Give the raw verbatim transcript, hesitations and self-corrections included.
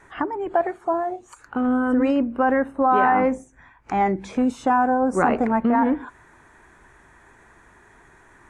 how many butterflies? Um, Three butterflies yeah. and two shadows, right. something like mm-hmm. that.